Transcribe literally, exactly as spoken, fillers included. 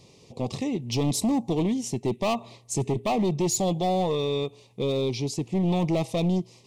rencontré. Jon Snow, pour lui, c'était pas, c'était pas le descendant, euh, euh, je sais plus le nom de la famille,